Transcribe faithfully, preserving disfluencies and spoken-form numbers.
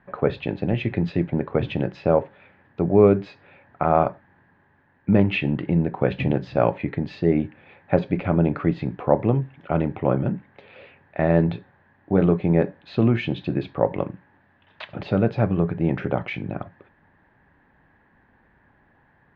questions. And as you can see from the question itself, the words are mentioned in the question itself. You can see has become an increasing problem, unemployment, and we're looking at solutions to this problem. And so let's have a look at the introduction now.